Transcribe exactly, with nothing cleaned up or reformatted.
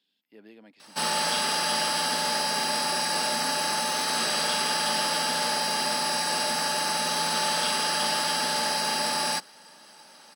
Jeg ved ikke, om man kan sige